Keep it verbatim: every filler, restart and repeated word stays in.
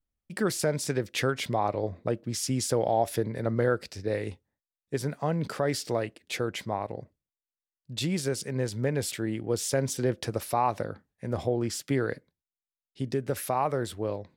seeker-sensitive church model, like we see so often in America today, is an un-Christ-like church model. Jesus in his ministry was sensitive to the Father and the Holy Spirit. He did the Father's will